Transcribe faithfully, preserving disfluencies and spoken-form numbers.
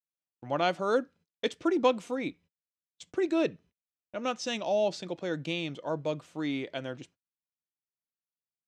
From what I've heard, it's pretty bug-free. It's pretty good. I'm not saying all single-player games are bug-free and they're just